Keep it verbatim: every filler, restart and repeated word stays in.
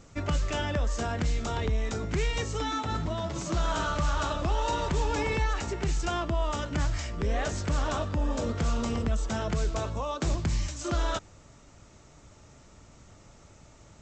Под колесами моей любви, слава Богу, слава Богу, я теперь свободна, без попутал меня с тобой по ходу. Слава